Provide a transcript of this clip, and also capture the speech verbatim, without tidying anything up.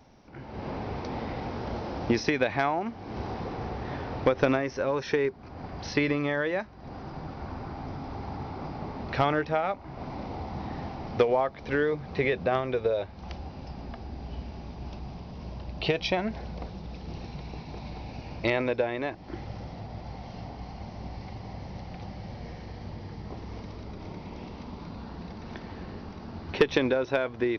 You see the helm with a nice L-shaped seating area, countertop, the walk-through to get down to the kitchen, and the dinette. Kitchen does have the